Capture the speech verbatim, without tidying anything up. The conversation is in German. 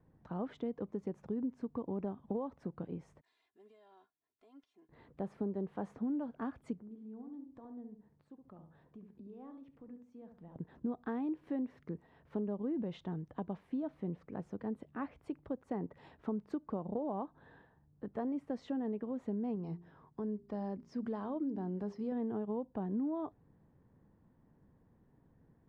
draufsteht, ob das jetzt Rübenzucker oder Rohrzucker ist. Wenn wir denken, dass von den fast hundertachtzig Millionen Tonnen Zucker, die jährlich produziert werden, nur ein Fünftel von der Rübe stammt, aber vier Fünftel, also ganze achtzig Prozent vom Zuckerrohr, dann ist das schon eine große Menge. Und äh, zu glauben dann, dass wir in Europa nur